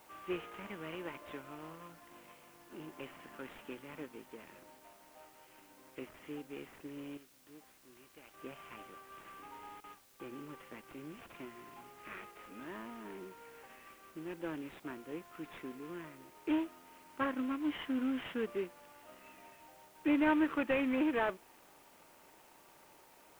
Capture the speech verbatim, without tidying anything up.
بهتره برای بچه ها این قصه خوشگله رو بگم. قصه به اسم دو خونه در یه حیاط. یعنی متوجه میشن حتما اینا دانشمندای کوچولو هن. اه برنامه‌مون شروع شده. به نام خدای مهربان.